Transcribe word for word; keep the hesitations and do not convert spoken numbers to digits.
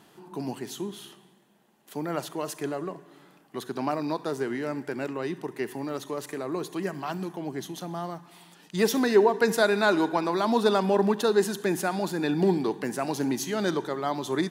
como Jesús. Fue una de las cosas que Él habló. Los que tomaron notas debían tenerlo ahí, porque fue una de las cosas que Él habló. Estoy amando como Jesús amaba. Y eso me llevó a pensar en algo. Cuando hablamos del amor, muchas veces pensamos en el mundo, pensamos en misiones, lo que hablábamos ahorita.